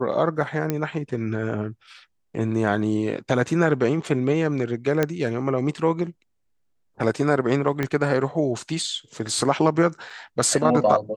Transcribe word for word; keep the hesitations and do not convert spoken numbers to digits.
ارجح يعني ناحيه ان ان يعني تلاتين اربعين في المية من الرجاله دي، يعني هم لو مية راجل، تلاتين اربعين راجل كده هيروحوا فتيس في السلاح الابيض. بس بعد هيموت التع... على طول.